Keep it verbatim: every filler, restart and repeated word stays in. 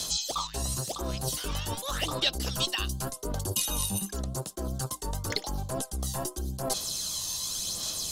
완벽합니다.